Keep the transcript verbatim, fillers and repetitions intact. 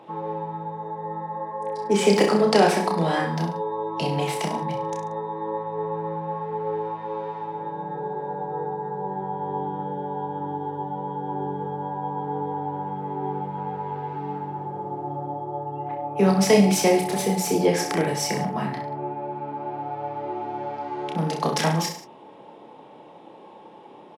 Y siente cómo te vas acomodando en este momento. Y vamos a iniciar esta sencilla exploración humana, donde encontramos